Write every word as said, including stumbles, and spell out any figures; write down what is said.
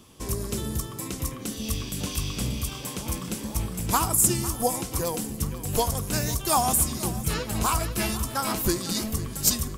I see one girl for Lagos, I did not feel she